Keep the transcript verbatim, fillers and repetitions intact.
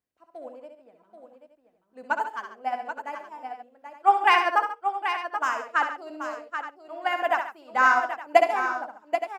ผ้าปูนี่ได้เปลี่ยนปูนี่ได้เปลี่ยนหรือมาตรฐานโรงแรมมันได้แค่แล้วมันได้โรงแรมมันต้องโรงแรมมันต้องหลายพันคืนหลายพันคืนโรงแรมระดับสี่ดาวได้แค่ได้แค่